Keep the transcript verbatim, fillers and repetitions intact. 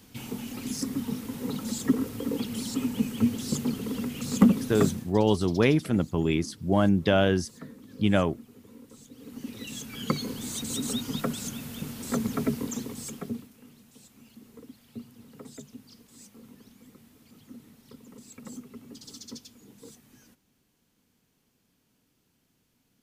Those roles away from the police, one does, you know,